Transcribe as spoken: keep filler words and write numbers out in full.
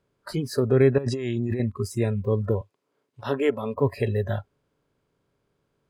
ᱤᱧ ᱥᱚᱫᱚᱨᱮᱫᱟ ᱡᱮ ᱤᱧᱨᱮᱱ ᱠᱩᱥᱤᱭᱟᱱ ᱫᱚᱞ ᱫᱚ ᱵᱷᱟᱜᱮ ᱵᱟᱝᱠᱚ ᱠᱷᱮᱞ ᱞᱮᱫᱟ᱾